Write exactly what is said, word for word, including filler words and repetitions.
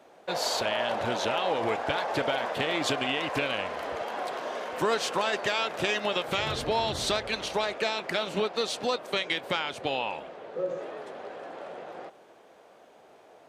And Hazawa with back-to-back Ks in the eighth inning. First strikeout came with a fastball. Second strikeout comes with the split-fingered fastball.